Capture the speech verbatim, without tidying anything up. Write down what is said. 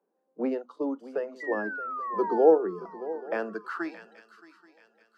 We include things like the Gloria and the Creed.